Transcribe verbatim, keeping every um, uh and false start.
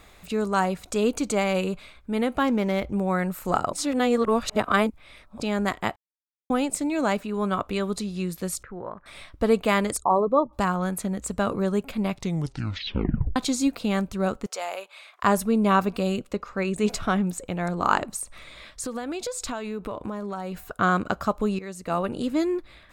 your life day to day, minute by minute, more in flow. Understand that at points in your life you will not be able to use this tool. But again, it's all about balance, and it's about really connecting with yourself as much as you can throughout the day as we navigate the crazy times in our lives. So let me just tell you about my life um, a couple years ago, and even